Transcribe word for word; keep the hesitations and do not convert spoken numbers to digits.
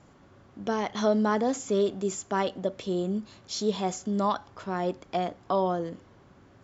but her mother said despite the pain she has not cried at all